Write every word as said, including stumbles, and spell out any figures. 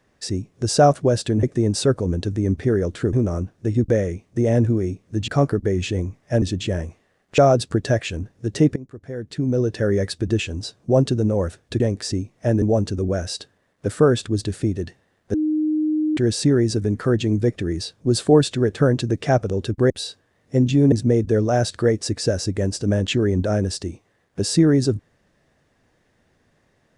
See, the southwestern the encirclement of the imperial troops Hunan, the Hubei, the Anhui, the conquered Beijing, and Zhejiang. God's protection, the Taiping prepared two military expeditions, one to the north, to Jiangxi, and then one to the west. The first was defeated. The after a series of encouraging victories, was forced to return to the capital to Brapes. In June has made their last great success against the Manchurian dynasty. A series of